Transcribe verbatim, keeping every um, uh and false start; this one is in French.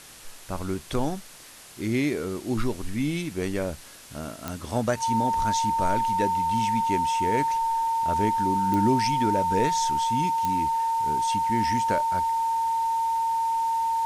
par le temps. Et euh, aujourd'hui, ben, il y a un, un grand bâtiment principal qui date du dix-huitième siècle, avec le, le logis de l'abbesse aussi, qui est euh, situé juste à, à